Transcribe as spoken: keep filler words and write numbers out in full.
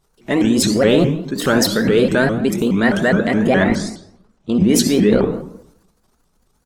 an easy way to transfer data between MATLAB and GAMS. In this video,